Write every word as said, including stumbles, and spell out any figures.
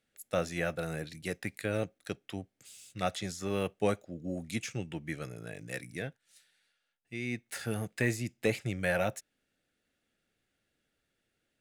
в тази ядрена енергетика като начин за по-екологично добиване на енергия. И т- тези техни мераци